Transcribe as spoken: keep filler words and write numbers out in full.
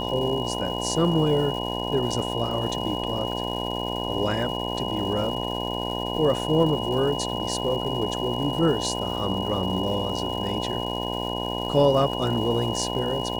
holds that somewhere there is a flower to be plucked, a lamp to be rubbed, or a form of words to be spoken which will reverse the humdrum laws of nature, call up unwilling spirits,